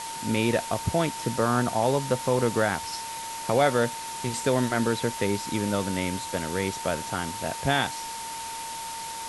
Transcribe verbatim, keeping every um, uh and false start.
made a point to burn all of the photographs. However, he still remembers her face even though the name's been erased by the time that passed.